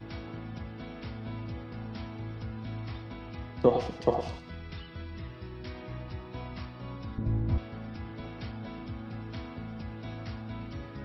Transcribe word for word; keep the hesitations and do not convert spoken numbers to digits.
تحفة تحفة.